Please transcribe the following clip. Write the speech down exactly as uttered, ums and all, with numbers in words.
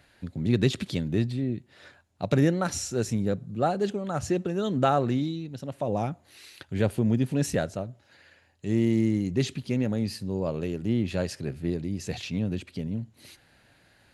Comigo desde pequeno, desde aprendendo, nas- assim, lá desde quando eu nasci, aprendendo a andar ali, começando a falar, eu já fui muito influenciado, sabe? E desde pequeno minha mãe me ensinou a ler ali, já a escrever ali certinho, desde pequenininho.